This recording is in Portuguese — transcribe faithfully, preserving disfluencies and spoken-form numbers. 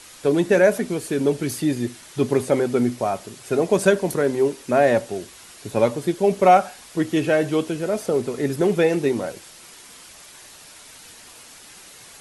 Então não interessa que você não precise do processamento do M quatro. Você não consegue comprar o M um na Apple. Você só vai conseguir comprar porque já é de outra geração. Então eles não vendem mais.